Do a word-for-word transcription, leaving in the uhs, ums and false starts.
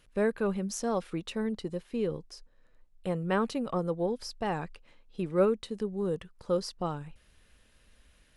Ferko himself returned to the fields, and mounting on the wolf's back, he rode to the wood close by.